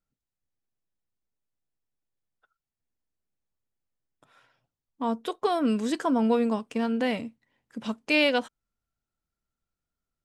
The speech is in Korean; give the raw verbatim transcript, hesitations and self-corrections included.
아, 조금 무식한 방법인 것 같긴 한데, 그 밖에가